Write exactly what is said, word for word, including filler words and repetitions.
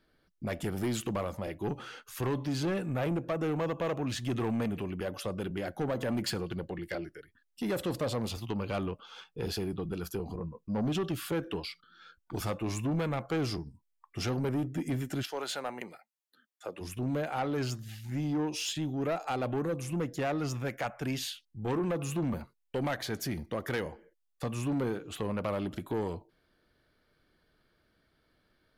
να κερδίζει τον Παναθηναϊκό, φρόντιζε να είναι πάντα η ομάδα πάρα πολύ συγκεντρωμένη του Ολυμπιακού στα ντέρμπι, ακόμα και αν ήξερε ότι είναι πολύ καλύτερη. Και γι' αυτό φτάσαμε σε αυτό το μεγάλο ε, σερί των τελευταίων χρόνων. Νομίζω ότι φέτος που θα τους δούμε να παίζουν, τους έχουμε δει ήδη τρεις φορές ένα μήνα. Θα τους δούμε άλλες δύο σίγουρα, αλλά μπορούμε να τους δούμε και άλλες δεκατρείς. Μπορούμε να τους δούμε. Το max, έτσι, το ακραίο. Θα τους δούμε στον επαναληπτικό